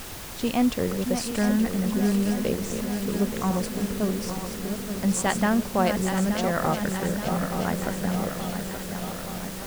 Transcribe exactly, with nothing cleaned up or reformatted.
She entered with a stern and gloomy face that looked almost composed, and sat down quietly on the chair offered her in her life of knowledge.